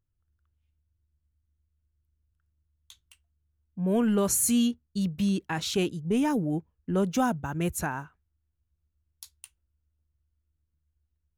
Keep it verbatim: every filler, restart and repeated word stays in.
Mò ń lọ sí ibi àṣẹ ìgbéyàwó lọ́jọ́ Àbámẹ́ta.